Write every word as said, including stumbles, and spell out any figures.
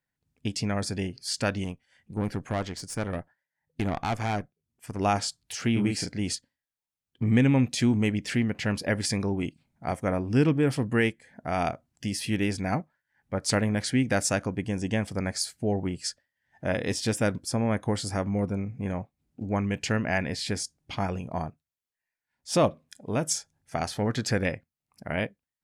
eighteen hours a day, studying, going through projects, et cetera. You know, I've had for the last three mm-hmm. weeks at least, minimum two, maybe three midterms every single week. I've got a little bit of a break uh, these few days now, but starting next week, that cycle begins again for the next four weeks. Uh, it's just that some of my courses have more than, you know, one midterm, and it's just piling on. So let's fast forward to today. All right.